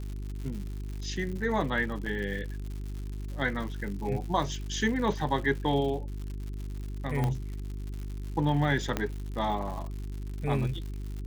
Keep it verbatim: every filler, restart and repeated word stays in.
うん、死んではないのであれなんですけど、うん、まあ趣味のサバゲとあの、うん、この前喋ったあの、うん、